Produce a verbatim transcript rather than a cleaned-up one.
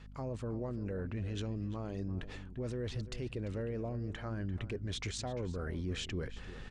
Oliver wondered in his own mind whether it had taken a very long time to get Mister Sowerberry used to it,